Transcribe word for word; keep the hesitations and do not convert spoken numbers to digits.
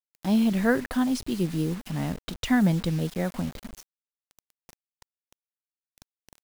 I had heard Connie speak of you, and I determined to make your acquaintance.